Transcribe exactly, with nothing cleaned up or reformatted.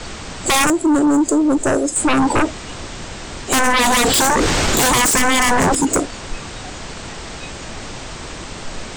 Fueron finalmente invitados Franco en Guayaquil y Gonzalo en México.